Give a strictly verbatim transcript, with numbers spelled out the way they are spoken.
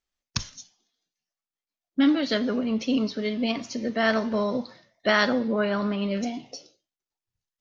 Members of the winning teams would advance to the Battle Bowl Battle Royal main event.